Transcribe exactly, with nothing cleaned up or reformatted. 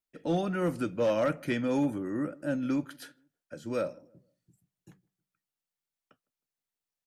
The owner of the bar came over and looked as well.